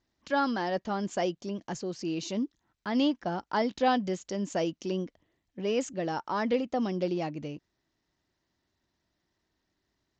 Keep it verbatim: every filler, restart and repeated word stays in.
Ultra marathon cycling association ಅನೇಕ ultra distance cycling ರೇಸ್‌ಗಳ ಆಡಳಿತ ಮಂಡಳಿಯಾಗಿದೆ.